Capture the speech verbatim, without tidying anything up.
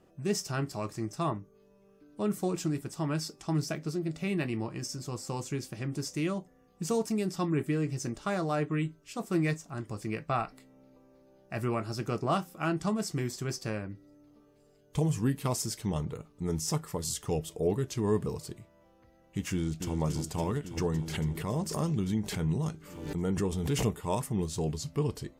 this time targeting Tom. Unfortunately for Thomas, Tom's deck doesn't contain any more instants or sorceries for him to steal, resulting in Tom revealing his entire library, shuffling it and putting it back. Everyone has a good laugh and Thomas moves to his turn. Thomas recasts his commander and then sacrifices Corpse Augur to her ability. He chooses Tom as his target, drawing ten cards and losing ten life, and then draws an additional card from Lizalda's ability.